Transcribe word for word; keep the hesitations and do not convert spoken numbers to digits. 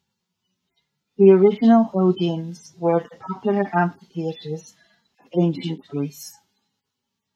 The original Odeons were the popular amphitheatres of ancient Greece.